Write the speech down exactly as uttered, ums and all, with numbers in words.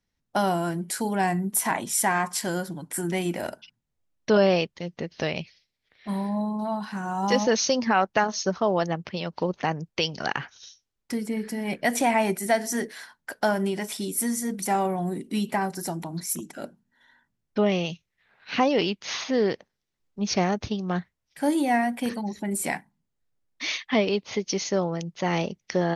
呃突然踩刹车什么之类的。对对对对，哦，就是好，幸好当时候我男朋友够淡定啦。对对对，而且他也知道，就是呃，你的体质是比较容易遇到这种东西的。对，还有一次，你想要听吗？可以啊，可以跟我分享。还有一次就是我们在跟